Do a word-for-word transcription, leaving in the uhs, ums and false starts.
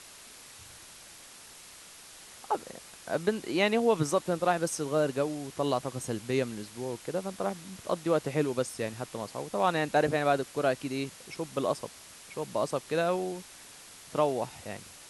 بن- يعني هو بالظبط انت رايح بس تغير جو وتطلع طاقة سلبية من الاسبوع وكده، فانت رايح بتقضي وقت حلو بس يعني حتى مع اصحابك طبعا. يعني انت عارف يعني بعد الكرة اكيد ايه، شوب القصب، شوب قصب كده وتروح يعني.